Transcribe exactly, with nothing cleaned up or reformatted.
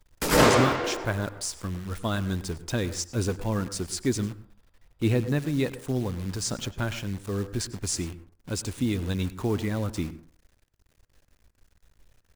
As much, perhaps, from refinement of taste as abhorrence of schism, he had never yet fallen into such a passion for episcopacy as to feel any cordiality